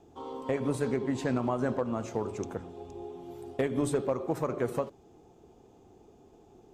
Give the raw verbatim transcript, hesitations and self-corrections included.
एक दूसरे के पीछे नमाजें पढ़ना छोड़ चुके, एक दूसरे पर कुफर के फत